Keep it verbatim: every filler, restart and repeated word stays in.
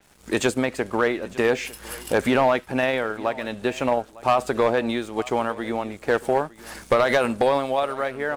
it just makes a great dish. If you don't like penne or like an additional pasta, go ahead and use which one you want you care for. But I got boiling water right here.